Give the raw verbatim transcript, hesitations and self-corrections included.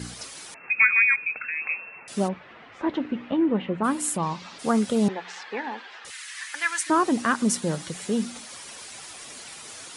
Well, such of the English as I saw weren't gay enough spirits, and there was not an atmosphere of defeat.